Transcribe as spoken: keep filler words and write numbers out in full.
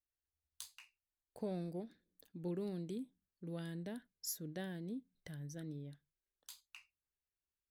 Congo, Burundi, Rwanda, Sudan, Tanzania.